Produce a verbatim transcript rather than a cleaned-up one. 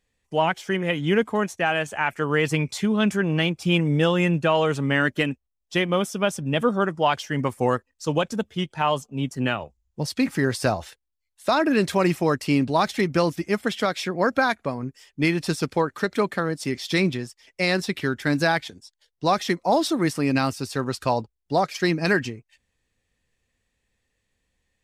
Blockstream hit unicorn status after raising two hundred nineteen million dollars American. Jay, most of us have never heard of Blockstream before, so what do the Peak Pals need to know? Well, speak for yourself. Founded in twenty fourteen, Blockstream builds the infrastructure or backbone needed to support cryptocurrency exchanges and secure transactions. Blockstream also recently announced a service called Blockstream Energy,